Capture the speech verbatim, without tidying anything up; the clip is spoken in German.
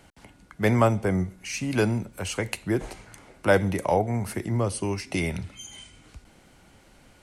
Wenn man beim Schielen erschreckt wird, bleiben die Augen für immer so stehen.